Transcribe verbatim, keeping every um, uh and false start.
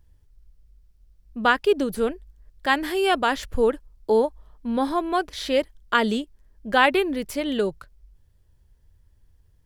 বাকি দুজন, কানহাইয়া বাশফোড় ও মহম্মদ শের আলি, গার্ডেন রিচের লোক।